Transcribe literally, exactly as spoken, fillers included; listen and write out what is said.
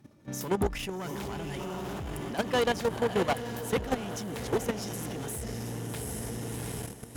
その目標は変わらない。南海ラジオ工業は世界一に挑戦し続けます。